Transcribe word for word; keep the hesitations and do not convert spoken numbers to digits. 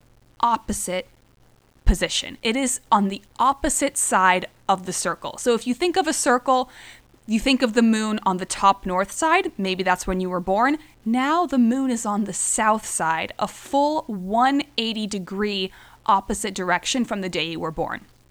opposite position. It is on the opposite side of the circle. So if you think of a circle, you think of the moon on the top north side. Maybe that's when you were born. Now the moon is on the south side, a full one hundred eighty degree opposite direction from the day you were born.